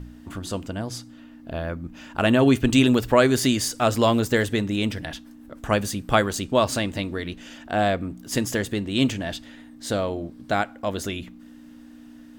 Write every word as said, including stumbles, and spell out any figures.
from something else. Um, and I know we've been dealing with privacy as long as there's been the internet. Privacy, piracy, well, same thing really, um, since there's been the internet. So that obviously